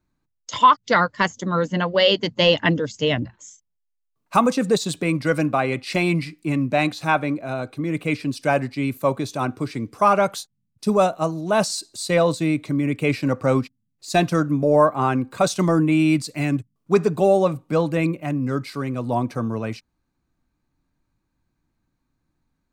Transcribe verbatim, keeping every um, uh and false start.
talk to our customers in a way that they understand us. How much of this is being driven by a change in banks having a communication strategy focused on pushing products to a, a less salesy communication approach centered more on customer needs and with the goal of building and nurturing a long-term relationship?